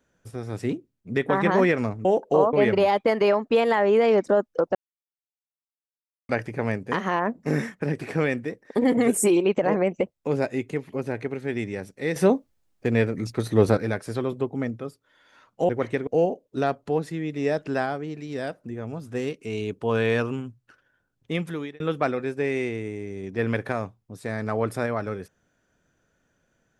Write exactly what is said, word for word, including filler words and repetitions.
cosas así, de cualquier Ajá. gobierno, o, o O gobierno, tendría, tendría un pie en la vida y otro, otro. prácticamente, Ajá. prácticamente. Ent- Sí, O, literalmente. o sea, ¿y qué, o sea, ¿qué preferirías? ¿Eso, tener pues, los, el acceso a los documentos, o de cualquier, o la posibilidad, la habilidad, digamos, de eh, poder influir en los valores de, del mercado, o sea, en la bolsa de valores?